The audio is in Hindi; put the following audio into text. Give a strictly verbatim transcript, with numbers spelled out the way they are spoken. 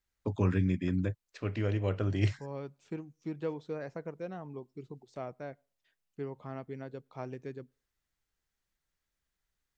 वो कोल्ड ड्रिंक नहीं दी इनने, छोटी वाली बोतल दी। बहुत फिर फिर जब उसको ऐसा करते हैं ना हम लोग, फिर उसको गुस्सा आता है। फिर वो खाना पीना जब खा लेते हैं, जब